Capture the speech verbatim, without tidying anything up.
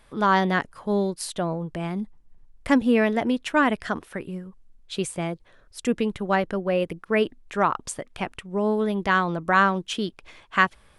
lie on that cold stone, Ben. Come here and let me try to comfort you," she said, stooping to wipe away the great drops that kept rolling down the brown cheek half